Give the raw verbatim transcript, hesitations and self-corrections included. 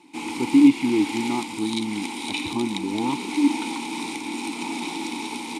But the issue is you're not bringing a ton more.